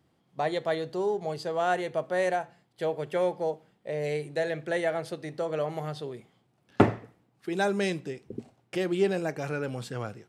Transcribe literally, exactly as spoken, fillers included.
Vaya para YouTube, Moisés Varia y Papera, Choco Choco, eh, denle en play, hagan su TikTok que lo vamos a subir. Finalmente, ¿qué viene en la carrera de Moisés Varia?